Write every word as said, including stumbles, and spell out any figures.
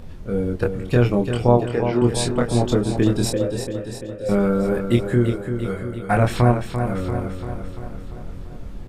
Euh, t'as plus de cash dans trois ou quatre jours, tu sais pas comment tu vas te payer tes salaires, euh, et que euh, à la fin, à la fin, à la fin, à la fin